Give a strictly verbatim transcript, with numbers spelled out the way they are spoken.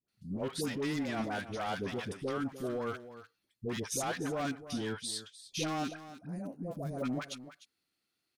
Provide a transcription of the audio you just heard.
Mostly Davey on that drive. They get to third and four. They decide to run Pierce. John, I don't know if I had much